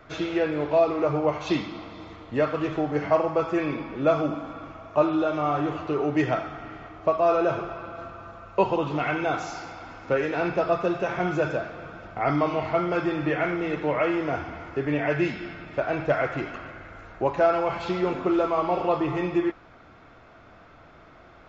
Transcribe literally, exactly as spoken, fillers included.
وحشيا يقال له وحشي يقذف بحربة له قلما يخطئ بها، فقال له: اخرج مع الناس، فإن أنت قتلت حمزة عم محمد بعم طعيمة ابن عدي فأنت عتيق. وكان وحشي كلما مر بهند